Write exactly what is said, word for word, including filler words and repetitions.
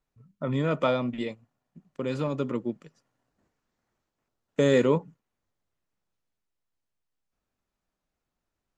A mí me pagan bien, por eso no te preocupes. Pero